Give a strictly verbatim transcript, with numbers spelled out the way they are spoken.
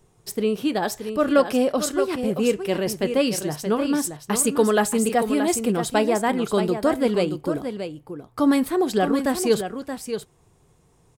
restringidas, por lo que os voy a pedir que respetéis las normas, así como las indicaciones que nos vaya a dar el conductor del vehículo. Comenzamos la ruta si os